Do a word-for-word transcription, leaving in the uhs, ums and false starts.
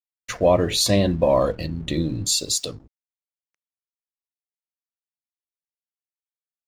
Freshwater sandbar and dune system.